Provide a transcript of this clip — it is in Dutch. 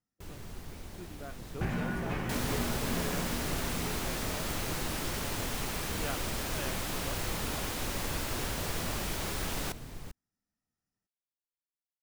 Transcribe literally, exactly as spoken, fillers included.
Die wagen zo zeldzaam. Ja, nee.